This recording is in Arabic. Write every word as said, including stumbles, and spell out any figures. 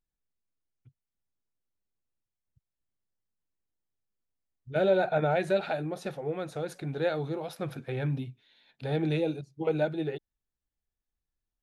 لا لا لا، انا عايز الحق المصيف عموما سواء اسكندريه او غيره اصلا في الايام دي، الايام اللي هي الاسبوع اللي قبل العيد.